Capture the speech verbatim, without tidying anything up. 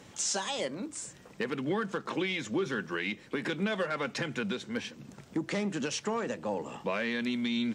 Science? If it weren't for Klee's wizardry, we could never have attempted this mission. You came to destroy the Gola. By any means